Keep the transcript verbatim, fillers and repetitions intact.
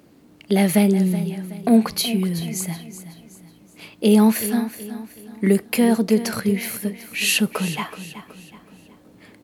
la vanille onctueuse, et enfin le cœur de truffe chocolat.